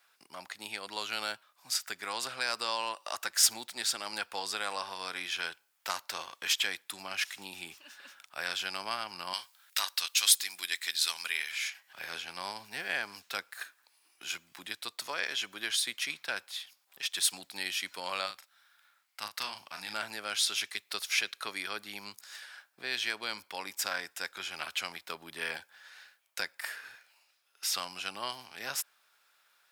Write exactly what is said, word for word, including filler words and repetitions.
mám knihy odložené. On sa tak rozhliadol a tak smutne sa na mňa pozrel a hovorí, že táto, ešte aj tu máš knihy. A ja, že no mám, no. Táto, čo s tým bude, keď zomrieš? A ja, že no, neviem, tak, že bude to tvoje, že budeš si čítať. Ešte smutnejší pohľad. Táto, a nenahneváš sa, že keď to všetko vyhodím, vieš, ja budem policajt, akože na čo mi to bude, tak som, že no, jasne.